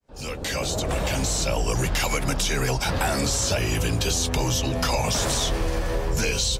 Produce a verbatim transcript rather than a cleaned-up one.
The customer can sell the recovered material and save in disposal costs. This